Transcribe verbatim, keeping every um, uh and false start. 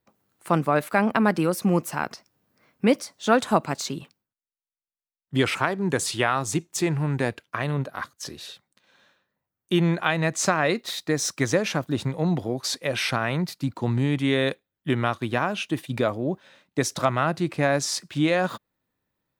von Wolfgang Amadeus Mozart mit Zsolt Horpacsy. Wir schreiben das Jahr siebzehnhunderteinundachtzig. In einer Zeit des gesellschaftlichen Umbruchs erscheint die Komödie Le Mariage de Figaro des Dramatikers Pierre